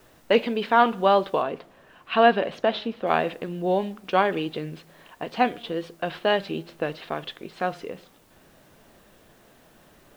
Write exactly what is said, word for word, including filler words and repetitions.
They can be found worldwide, however especially thrive in warm, dry regions at temperatures of thirty to thirty-five degrees Celsius.